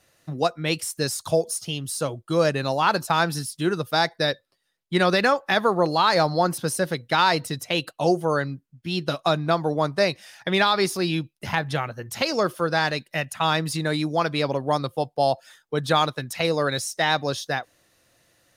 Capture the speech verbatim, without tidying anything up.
what makes this Colts team so good. And a lot of times it's due to the fact that, you know, they don't ever rely on one specific guy to take over and be the a number one thing. I mean, obviously you have Jonathan Taylor for that at, at times. You know, you want to be able to run the football with Jonathan Taylor and establish that